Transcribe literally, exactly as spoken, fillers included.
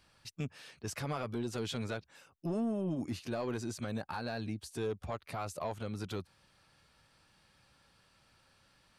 des Kamerabildes habe ich schon gesagt, uh, ich glaube, das ist meine allerliebste Podcast-Aufnahmesituation.